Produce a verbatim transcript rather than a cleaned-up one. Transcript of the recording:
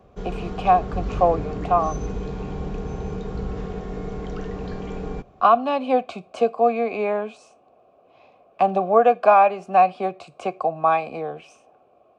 if you can't control your tongue. I'm not here to tickle your ears, and the Word of God is not here to tickle my ears.